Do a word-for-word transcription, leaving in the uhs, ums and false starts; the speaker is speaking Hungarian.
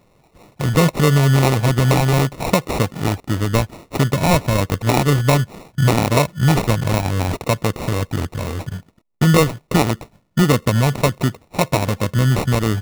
A gasztronómiai hagyományait sok-sok évtizede, szinte elfelejtett városban mára Michelin ajánlást kapott helyet létrehozni. Mindez két, nyugodtan mondhatjuk, határokat nem ismerő